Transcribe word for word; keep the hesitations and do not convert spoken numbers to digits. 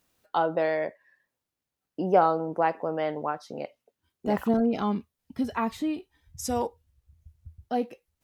other young Black women watching it now. Definitely. Um, because actually, so like